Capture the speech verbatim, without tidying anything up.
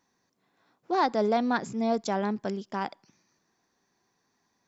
what are the landmarks near Jalan Pelikat